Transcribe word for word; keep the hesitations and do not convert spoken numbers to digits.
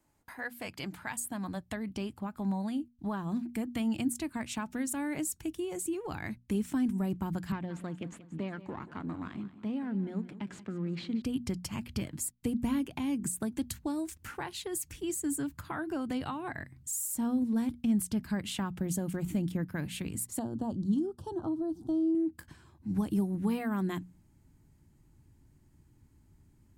Perfect. Impress them on the third date guacamole? Well, good thing Instacart shoppers are as picky as you are. They find ripe avocados like it's their guac on the line. They are milk expiration date detectives. They bag eggs like the twelve precious pieces of cargo they are. So let Instacart shoppers overthink your groceries so that you can overthink what you'll wear on that